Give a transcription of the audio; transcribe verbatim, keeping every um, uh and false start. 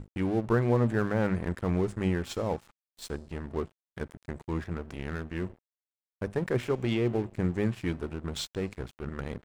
"You will bring one of your men and come with me yourself," said Gimblet at the conclusion of the interview. "I think I shall be able to convince you that a mistake has been made."